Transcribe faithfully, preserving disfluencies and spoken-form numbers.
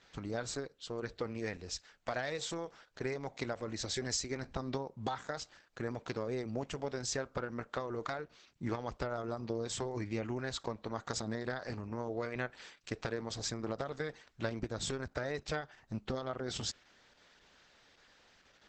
consolidarse sobre estos niveles. Para eso creemos que las valorizaciones siguen estando bajas, creemos que todavía hay mucho potencial para el mercado local y vamos a estar hablando de eso hoy día lunes con Tomás Casanegra en un nuevo webinar que estaremos haciendo la tarde. La invitación está hecha en todas las redes sociales.